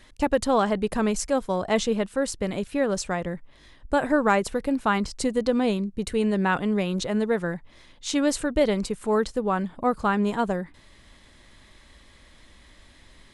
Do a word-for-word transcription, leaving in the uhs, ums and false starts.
Capitola had become as skillful as she had first been a fearless rider, but her rides were confined to the domain between the mountain range and the river. She was forbidden to ford the one or climb the other.